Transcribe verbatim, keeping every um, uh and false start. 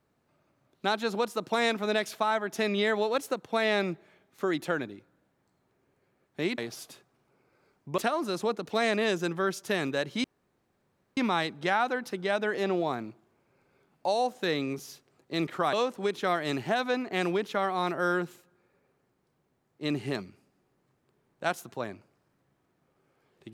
Not just what's the plan for the next five or ten years, well, what's the plan for eternity? But tells us what the plan is in verse ten, that he might gather together in one all things in Christ, both which are in heaven and which are on earth in him. That's the plan.